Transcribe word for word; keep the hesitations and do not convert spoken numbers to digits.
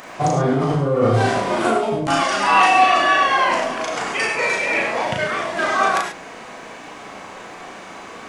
By number